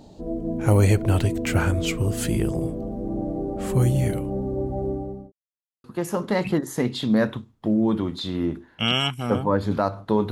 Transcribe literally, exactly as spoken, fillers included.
how a hypnotic trance will feel for you. Porque você não tem aquele sentimento puro de uhum. eu vou ajudar todo